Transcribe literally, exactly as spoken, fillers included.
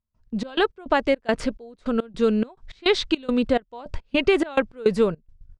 জলপ্রপাতের কাছে পৌঁছনোর জন্য শেষ কিলোমিটার পথ হেঁটে যাওয়ার প্রয়োজন।